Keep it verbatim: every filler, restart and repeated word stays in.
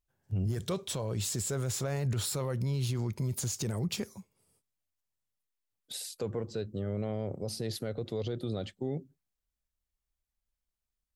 Hmm. Je to co, jsi se ve své dosavadní životní cestě naučil? Stoprocentně, no vlastně jsme jako tvořili tu značku,